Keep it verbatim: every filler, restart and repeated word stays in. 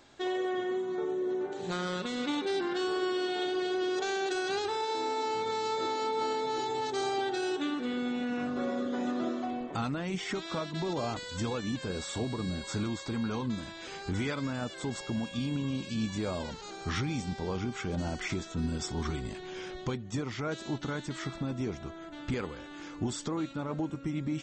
Она еще как была, деловитая, собранная, целеустремленная, верная отцовскому имени и идеалам, жизнь, положившая на общественное служение. Поддержать утративших надежду. Первое. Устроить на работу перебежчиков